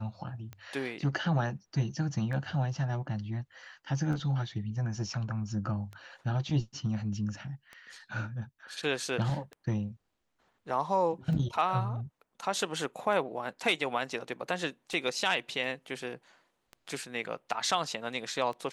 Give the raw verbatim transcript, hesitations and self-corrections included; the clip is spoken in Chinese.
很华丽。对，就看完，对，这个整一个看完下来，我感觉他这个作画水平真的是相当之高，然后剧情也很精彩。是是。然后对，然后那你他嗯。他是不是快完？他已经完结了，对吧？但是这个下一篇就是就是那个打上弦的那个是要做